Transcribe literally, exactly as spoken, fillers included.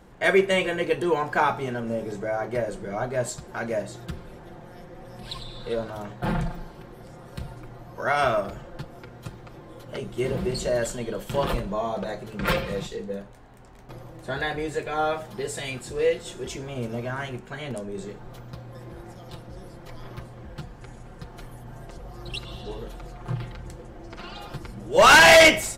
Everything a nigga do, I'm copying them niggas, bro. I guess, bro. I guess. I guess. Hell no. Bro. Hey, get a bitch ass nigga the fucking ball back and he make that shit, bro. Turn that music off. This ain't Twitch. What you mean, nigga? I ain't playing no music. What?